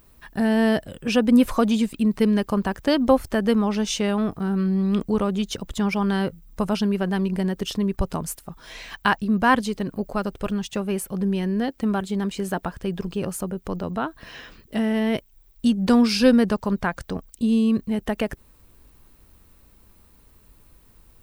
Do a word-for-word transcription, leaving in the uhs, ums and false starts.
żeby nie wchodzić w intymne kontakty, bo wtedy może się um, urodzić obciążone poważnymi wadami genetycznymi potomstwo. A im bardziej ten układ odpornościowy jest odmienny, tym bardziej nam się zapach tej drugiej osoby podoba yy, i dążymy do kontaktu. I tak jak